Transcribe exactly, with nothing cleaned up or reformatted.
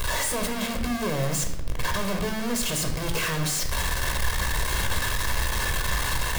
Seven happy years I have been mistress of Bleak House.